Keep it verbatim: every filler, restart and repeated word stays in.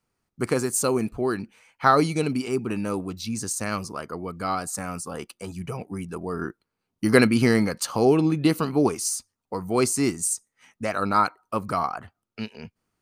because it's so important. How are you going to be able to know what Jesus sounds like or what God sounds like and you don't read the word? You're going to be hearing a totally different voice or voices that are not of God. Mm-mm.